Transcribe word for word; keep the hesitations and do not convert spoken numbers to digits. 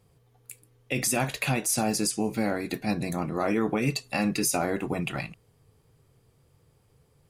Exact kite sizes will vary depending on rider weight and desired wind range.